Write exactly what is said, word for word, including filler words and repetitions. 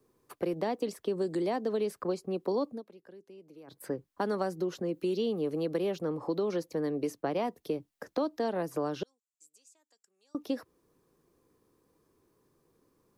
предательски выглядывали сквозь неплотно прикрытые дверцы, а на воздушной перине в небрежном художественном беспорядке кто-то разложил с десяток мелких